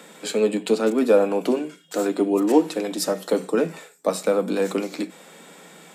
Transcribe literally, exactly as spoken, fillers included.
এর সঙ্গে যুক্ত থাকবে। যারা নতুন তাদেরকে বলবো চ্যানেলটি সাবস্ক্রাইব করে পাশে থাকা বেল আইকনে ক্লিক